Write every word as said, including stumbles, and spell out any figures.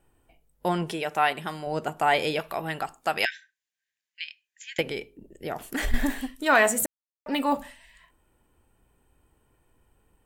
onkin jotain ihan muuta tai ei ole kauhean kattavia. Niin siitäkin, joo. Joo, ja siis niin kuin,